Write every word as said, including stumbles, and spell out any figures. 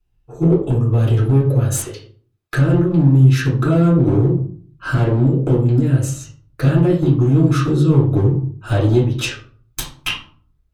Orubaare rwekwatsire kandi omu maisho garwo harimu obunyaatsi kandi ahaiguru y'omushozi ogwo hariyo ebicu.